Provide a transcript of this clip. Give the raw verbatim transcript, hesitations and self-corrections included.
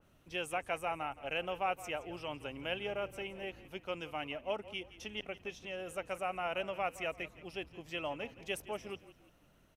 Będzie zakazana renowacja urządzeń melioracyjnych, wykonywanie orki, czyli praktycznie zakazana renowacja tych użytków zielonych, gdzie spośród